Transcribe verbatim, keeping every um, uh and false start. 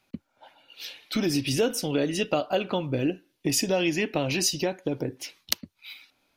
Tous les épisodes sont réalisés par Al Campbell et scénarisés par Jessica Knappett.